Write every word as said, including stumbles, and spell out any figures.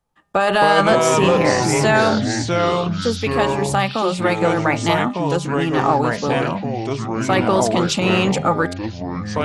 But uh, let's see here. So, so just because your cycle is regular right now doesn't mean it always will be. Cycles can change over time.